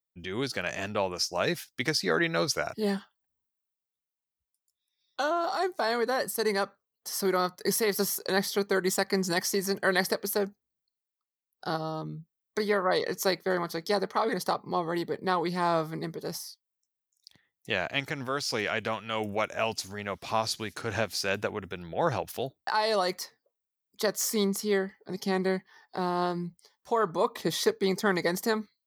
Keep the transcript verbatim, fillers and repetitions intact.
do is going to end all this life, because he already knows that. Yeah. Uh, I'm fine with that. Setting up so we don't have to, it saves us an extra thirty seconds next season or next episode. Um, but you're right. It's like very much like, yeah, they're probably going to stop him already, but now we have an impetus. Yeah, and conversely, I don't know what else Reno possibly could have said that would have been more helpful. I liked Jet's scenes here in the Candor. Um, poor Book, his ship being turned against him.